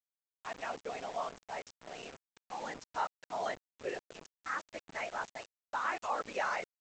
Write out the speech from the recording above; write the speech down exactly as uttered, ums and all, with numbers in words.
I'm now joined alongside Salim. Colin, uh, Colin, with a fantastic night last night. Five R B Is,